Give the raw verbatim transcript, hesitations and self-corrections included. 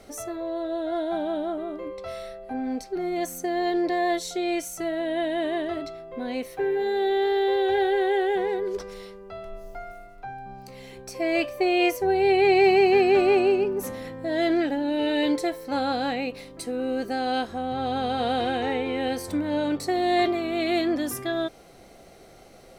sound, and listened as she said, "My friend, take these wings and learn to fly to the highest mountain in the sky."